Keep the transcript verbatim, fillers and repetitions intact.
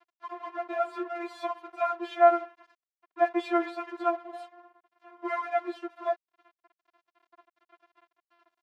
Let me show you some examples where we have this reflect.